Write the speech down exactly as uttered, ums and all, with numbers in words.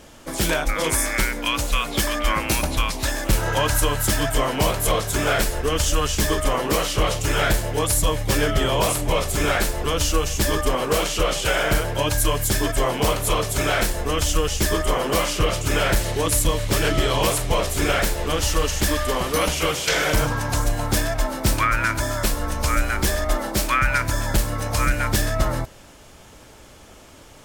Hot sauce, go to am hot sauce tonight. Rush rush, go to am rush rush tonight. What's up, connect me a hotspot tonight. Rush rush, go to am rush rush. Hot sauce, go to am hot sauce tonight. Rush rush, go to am rush rush tonight. What's up, connect me a hotspot tonight. Rush rush, go to am rush rush.